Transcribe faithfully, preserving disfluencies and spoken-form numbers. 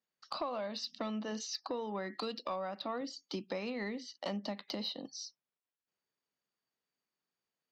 Scholars from this school were good orators, debaters, and tacticians.